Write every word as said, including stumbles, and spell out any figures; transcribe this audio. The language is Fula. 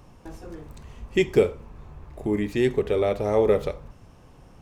hikka kurite ko talata hawrata